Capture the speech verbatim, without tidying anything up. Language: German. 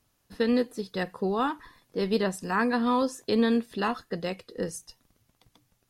Befindet sich der Chor, der wie das Lagerhaus innen flach gedeckt ist.